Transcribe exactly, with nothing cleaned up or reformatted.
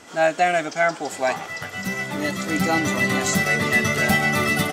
No, down over Perranporth way. We had three guns on it yesterday. We had uh,